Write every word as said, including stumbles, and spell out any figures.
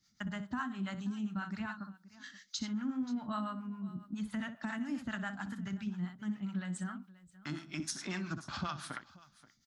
detaliile din limba greacă, ce nu um, este, care nu este redat atât de bine în engleză. It's in the perfect.